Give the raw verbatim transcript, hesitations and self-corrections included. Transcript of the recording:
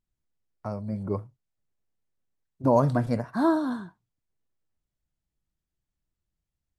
A domingo. No, imagina. ¡Ah!